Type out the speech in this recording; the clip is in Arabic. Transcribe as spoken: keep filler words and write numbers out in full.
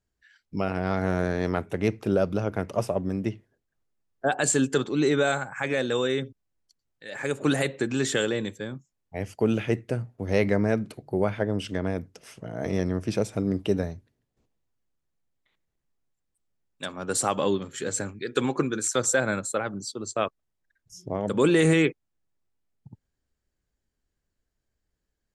ما ما انت جبت اللي قبلها كانت اصعب من دي. اصل انت بتقول ايه بقى، حاجه اللي هو ايه، حاجه في كل حته دي اللي شغلاني، فاهم؟ هي في كل حتة وهي جماد وجواها حاجة مش جماد، ف... يعني مفيش اسهل من كده يعني. لا ما ده صعب قوي، ما فيش اسهل من كده. انت ممكن بالنسبه لك سهل، انا الصراحه بالنسبه لي صعب. طب صعب. قول لي ايه هي.